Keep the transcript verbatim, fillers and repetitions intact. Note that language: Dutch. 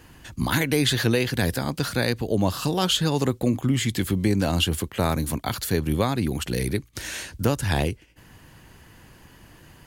Maar deze gelegenheid aan te grijpen om een glasheldere conclusie te verbinden aan zijn verklaring van acht februari jongstleden, dat hij